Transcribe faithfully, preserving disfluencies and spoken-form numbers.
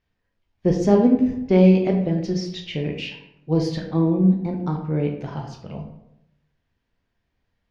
The Seventh-day Adventist Church was to own and operate the hospital.